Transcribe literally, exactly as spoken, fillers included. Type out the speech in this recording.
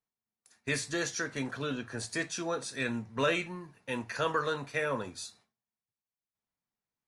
His district included constituents in Bladen and Cumberland counties.